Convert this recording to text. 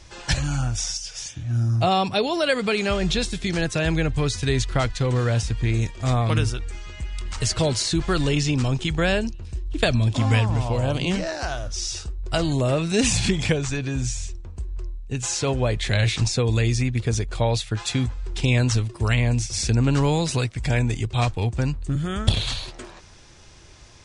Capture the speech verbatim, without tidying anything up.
Yeah, it's just, yeah. Um, I will let everybody know in just a few minutes I am going to post today's Croctober recipe. Um, what is it? It's called Super Lazy Monkey Bread. You've had monkey oh, bread before, haven't you? Yes. I love this because it is, it's so white trash and so lazy because it calls for two cans of Grand's cinnamon rolls, like the kind that you pop open. Mm-hmm.